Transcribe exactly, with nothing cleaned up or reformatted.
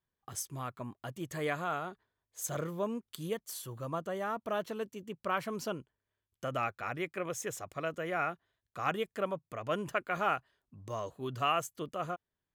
अस्माकम् अतिथयः सर्वं कियत् सुगमतया प्राचलत् इति प्राशंसन् तदा कार्यक्रमस्य सफलतया कार्यक्रमप्रबन्धकः बहुधा स्तुतः।